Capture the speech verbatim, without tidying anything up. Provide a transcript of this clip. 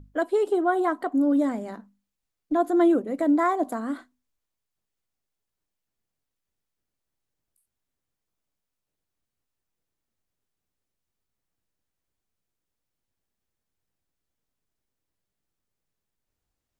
แล้วพี่คิดว่ายักษ์กับงูใหญ่อะเราจะมาอยู่ด้วยกันได้เหรอจ๊ะ